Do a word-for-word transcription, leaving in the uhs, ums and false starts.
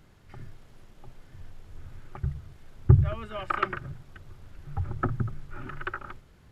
That was awesome.